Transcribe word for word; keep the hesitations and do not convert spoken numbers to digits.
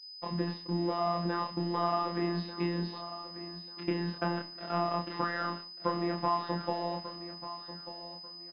This love, now love is is is a, a prayer from the Apostle Paul.